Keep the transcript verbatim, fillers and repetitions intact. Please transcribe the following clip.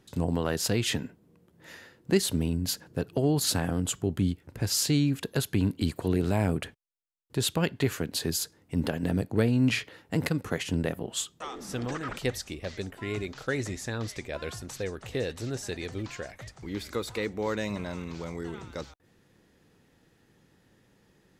normalization. This means that all sounds will be perceived as being equally loud, despite differences in dynamic range and compression levels. Simone and Kipski have been creating crazy sounds together since they were kids in the city of Utrecht. We used to go skateboarding, and then when we got